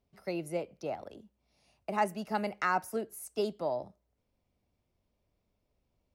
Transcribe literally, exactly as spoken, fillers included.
craves it daily. It has become an absolute staple